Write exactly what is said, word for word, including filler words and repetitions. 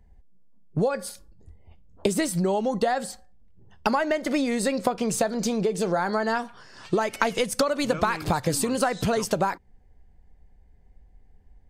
What's... Is this normal, devs? Am I meant to be using fucking seventeen gigs of RAM right now? Like, I, it's got to be the backpack. As soon as I place the back...